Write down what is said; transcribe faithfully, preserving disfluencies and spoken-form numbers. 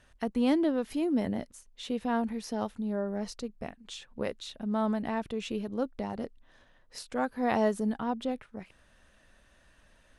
At the end of a few minutes, she found herself near a rustic bench, which, a moment after she had looked at it, struck her as an object recognised.